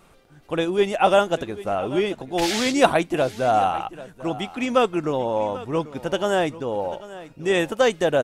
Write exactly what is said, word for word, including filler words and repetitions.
これ上に上がらんかったけどさ、上ここ上に入ってらさ、このびっくりマークのブロック叩かないと、で叩いたら